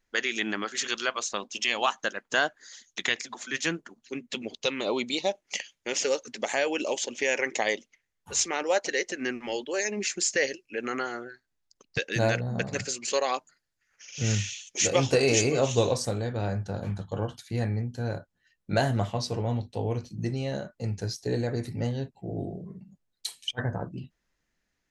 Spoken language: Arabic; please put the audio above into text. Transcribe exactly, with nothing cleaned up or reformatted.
بدليل ان ما فيش غير لعبه استراتيجيه واحده لعبتها، اللي كانت ليج اوف ليجند، وكنت مهتم قوي بيها. في نفس الوقت كنت بحاول اوصل فيها رانك عالي. بس مع الوقت لقيت ان الموضوع يعني مش مستاهل، لان انا كنت لا لا. بتنرفز بسرعه. مم. مش لا انت باخد ايه مش ب... ايه افضل اصلا لعبة انت انت قررت فيها ان انت مهما حصل ومهما اتطورت الدنيا انت ستيل اللعبة دي في دماغك ومفيش حاجة تعديها؟